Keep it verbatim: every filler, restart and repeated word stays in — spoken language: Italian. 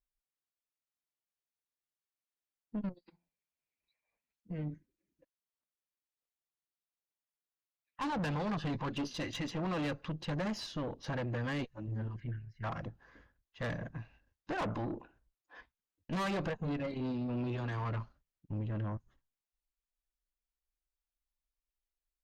Mm, mm. Ah vabbè, ma uno se li può gestire, cioè se uno li ha tutti adesso sarebbe meglio a livello finanziario. Cioè, però boh. No, io preferirei un milione ora. Un milione ora.